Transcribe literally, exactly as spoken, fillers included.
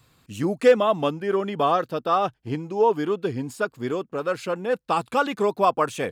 યુ.કે.માં મંદિરોની બહાર થતા હિન્દુઓ વિરુદ્ધ હિંસક વિરોધ પ્રદર્શનને તાત્કાલિક રોકવા પડશે.